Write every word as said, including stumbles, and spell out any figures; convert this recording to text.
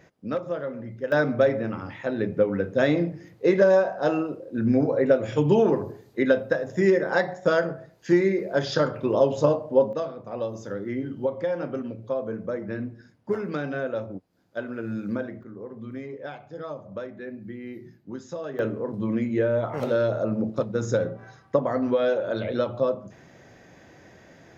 نظرا لكلام بايدن عن حل الدولتين إلى المو... إلى الحضور، إلى التأثير أكثر في الشرق الأوسط والضغط على إسرائيل. وكان بالمقابل بايدن كل ما ناله الملك الأردني اعتراف بايدن بوصاية الأردنية على المقدسات طبعا والعلاقات